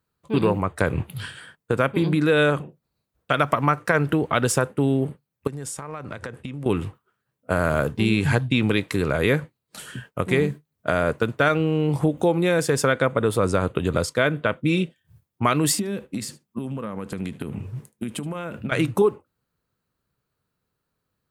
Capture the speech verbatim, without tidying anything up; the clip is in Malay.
tu hmm. diorang makan. Tetapi hmm. bila tak dapat makan tu, ada satu penyesalan akan timbul uh, di hmm. hati mereka lah ya. Okey. Hmm. Uh, tentang hukumnya saya serahkan pada Ustazah untuk jelaskan, tapi manusia is lumrah macam gitu. Cuma nak ikut